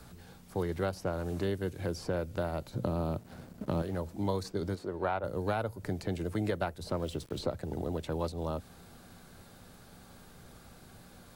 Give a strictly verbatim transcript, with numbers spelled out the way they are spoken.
fully address that. I mean, David has said that, uh, uh, you know, most, this is a, rad a radical contingent. If we can get back to Summers just for a second, in which I wasn't allowed.